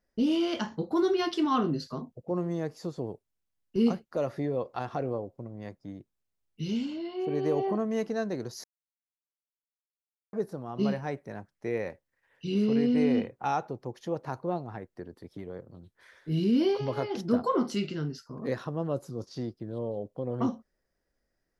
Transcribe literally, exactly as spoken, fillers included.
ええあ、お好み焼きもあるんですか？お好み焼き、そうそう。秋え、から冬は、あ、春はお好み焼き。それでお好ええみ焼きなんだけど、キャベツもあんまりえ、入ってなくて、それで、ええあ、あと特徴はたくあんが入ってるっていう黄色い、うん、え細かくえど切った。この地域なんですか？え、浜松の地域のお好み、あ、